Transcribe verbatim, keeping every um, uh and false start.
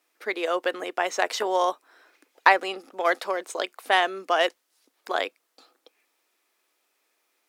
pretty openly bisexual. I lean more towards, like, femme, but, like,